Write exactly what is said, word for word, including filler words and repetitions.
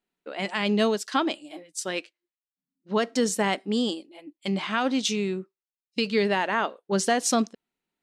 and I know it's coming. And it's like, what does that mean? And and how did you figure that out? Was that something